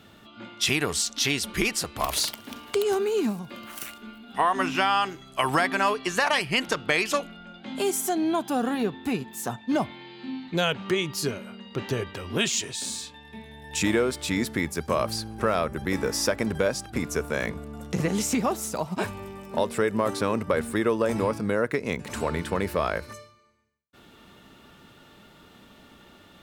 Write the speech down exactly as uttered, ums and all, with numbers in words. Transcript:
Cheetos cheese pizza puffs? Dio mio. Parmesan, oregano, is that a hint of basil? It's not a real pizza, no. Not pizza, but they're delicious. Cheetos cheese pizza puffs, proud to be the second best pizza thing. Delicioso. All trademarks owned by Frito-Lay North America, Incorporated, twenty twenty-five.